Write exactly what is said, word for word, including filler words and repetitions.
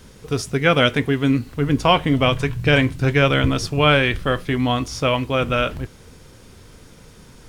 this together. I think we've been we've been talking about to getting together in this way for a few months, so I'm glad that we